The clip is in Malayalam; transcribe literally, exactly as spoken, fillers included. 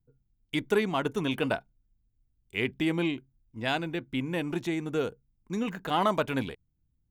ഇത്രയും അടുത്ത് നിൽക്കണ്ട! എ. ടി. എമ്മിൽ ഞാൻ എന്റെ പിൻ എൻട്രി ചെയ്യുന്നത് നിങ്ങൾക്ക് കാണാൻ പറ്റണില്ലേ ?